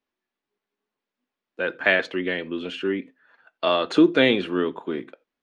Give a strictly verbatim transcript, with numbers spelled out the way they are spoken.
that past three game losing streak. Uh, two things real quick.